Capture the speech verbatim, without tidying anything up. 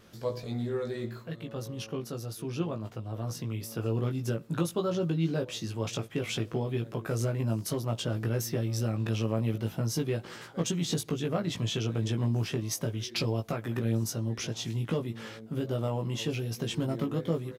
Ekipa z Miskolca zasłużyła na ten awans i miejsce w Eurolidze. Gospodarze byli lepsi, zwłaszcza w pierwszej połowie. Pokazali nam, co znaczy agresja i zaangażowanie w defensywie. Oczywiście spodziewaliśmy się, że będziemy musieli stawić czoła tak grającemu przeciwnikowi. Wydawało mi się, że jesteśmy na to gotowi.